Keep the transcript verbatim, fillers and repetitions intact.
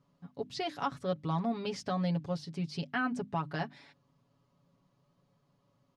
Op zich achter het plan om misstanden in de prostitutie aan te pakken.